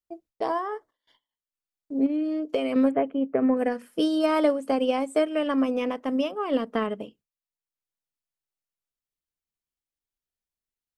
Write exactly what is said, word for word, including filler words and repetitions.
Acá, mm, tenemos aquí tomografía. ¿Le gustaría hacerlo en la mañana también o en la tarde?